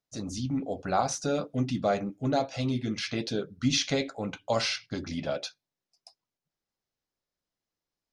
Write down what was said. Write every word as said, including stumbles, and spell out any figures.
in sieben Oblaste und die beiden unabhängigen Städte Bischkek und Osch gegliedert.